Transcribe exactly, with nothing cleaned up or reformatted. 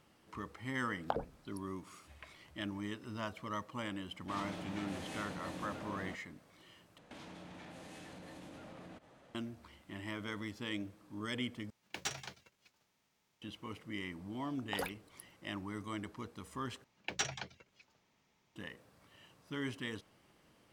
preparing the roof. And we, that's what our plan is tomorrow afternoon to start our preparation. And have everything ready to go. It's supposed to be a warm day, and we're going to put the first day. Thursday is